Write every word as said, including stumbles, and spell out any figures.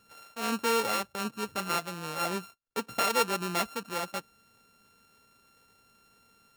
Thank you, uh, thank you for having me. I was excited when you messaged me. I was like,